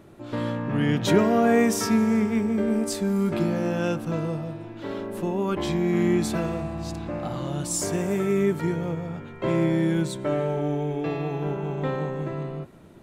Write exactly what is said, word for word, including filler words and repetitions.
Rejoice ye together, for Jesus our Savior is born.